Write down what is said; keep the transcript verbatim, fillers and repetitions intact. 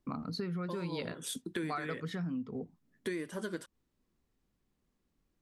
嘛，所以说就也玩的不是很多。哦、对他这个